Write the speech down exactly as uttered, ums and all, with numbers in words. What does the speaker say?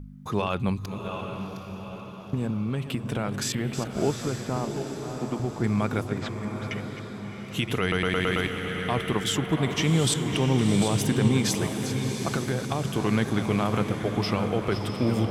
Hladnom njen meki trag svjetla osveta u dubokoj magratejskoj noći. Hitro je Arturov suputnik činio se utonulim u vlastite misli, a kad ga je Artur u nekoliko navrata pokušao opet uvući